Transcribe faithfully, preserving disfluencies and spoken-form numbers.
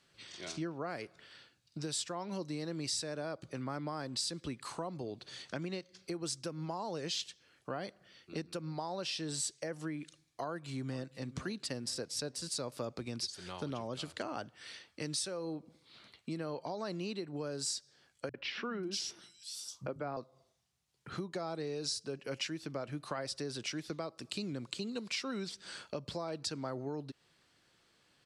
Yeah. You're right. The stronghold the enemy set up in my mind simply crumbled. I mean, it, it was demolished, right? Mm-hmm. It demolishes every argument and pretense that sets itself up against the knowledge, the knowledge of, God. of God. And so, you know, all I needed was a truth about who God is, the, a truth about who Christ is, a truth about the kingdom. Kingdom truth applied to my world.